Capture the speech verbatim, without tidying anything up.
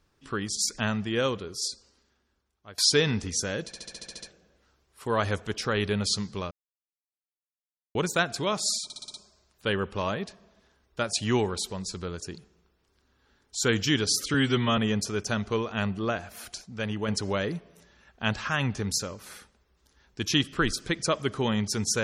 priests and the elders. "I've sinned," he said, "for I have betrayed innocent blood." "What is that to us?" they replied. "That's your responsibility." So Judas threw the money into the temple and left. Then he went away and hanged himself. The chief priests picked up the coins and said,